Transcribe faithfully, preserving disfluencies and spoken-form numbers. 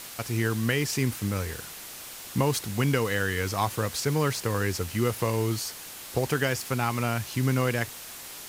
about to hear may seem familiar. Most window areas offer up similar stories of U F Os, poltergeist phenomena, humanoid activity,